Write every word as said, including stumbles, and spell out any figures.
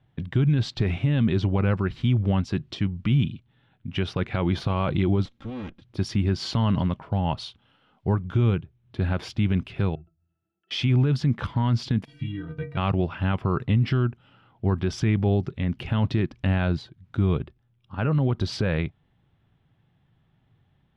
Goodness to him is whatever he wants it to be, just like how we saw it was good to see his son on the cross, or good to have Stephen killed. She lives in constant fear that God will have her injured or disabled and count it as good. I don't know what to say.